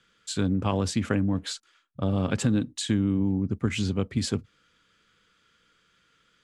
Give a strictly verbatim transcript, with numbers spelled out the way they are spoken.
and policy frameworks uh, attendant to the purchase of a piece of